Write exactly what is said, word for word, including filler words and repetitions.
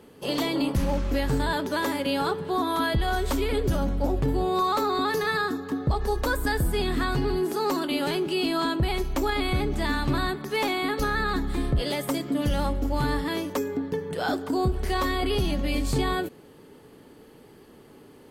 ila nikupe habari, wapo waloshindwa kukuona kwa kukosa siha nzuri, wengi wamekwenda mapema, ila si tulokuwa hai twakukaribisha.